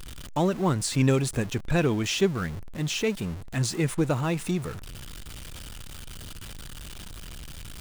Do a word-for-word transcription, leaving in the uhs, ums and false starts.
All at once he noticed that Geppetto was shivering and shaking as if with a high fever.